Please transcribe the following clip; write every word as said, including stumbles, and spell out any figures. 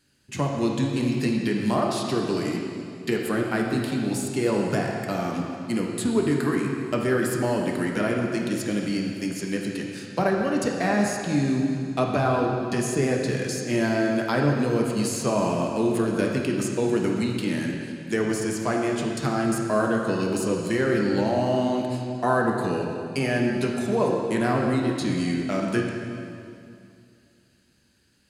Trump will do anything demonstrably different. I think he will scale back, um, you know, to a degree, a very small degree, but I don't think it's going to be anything significant. But I wanted to ask you about DeSantis, and I don't know if you saw over the, I think it was over the weekend, there was this Financial Times article. It was a very long article, and the quote, and I'll read it to you, um, the